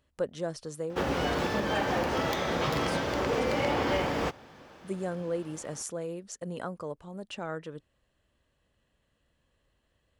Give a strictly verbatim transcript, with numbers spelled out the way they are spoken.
But just as they were the young ladies as slaves and the uncle upon the charge of a